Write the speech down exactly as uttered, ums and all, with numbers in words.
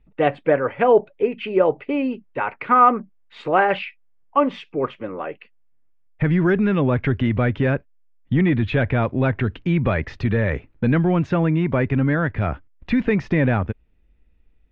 That's BetterHelp, H-E-L-P dot com slash unsportsmanlike. Have you ridden an electric e-bike yet? You need to check out Lectric E-Bikes today, the number one selling e-bike in America. Two things stand out.